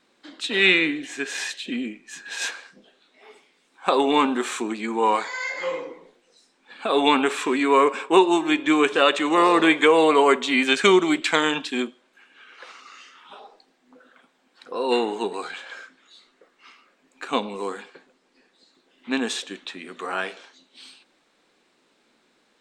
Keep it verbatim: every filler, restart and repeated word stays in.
Jesus, Jesus, how wonderful you are. How wonderful you are. What would we do without you? Where would we go, Lord Jesus? Who would we turn to? Oh, Lord. Come, Lord. Minister to your bride.